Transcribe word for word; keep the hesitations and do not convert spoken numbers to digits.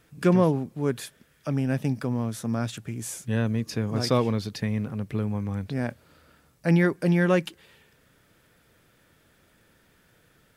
Gummo would, I mean, I think Gummo is a masterpiece. Yeah, me too. Like, I saw it when I was a teen and it blew my mind. Yeah. And you're, and you're like,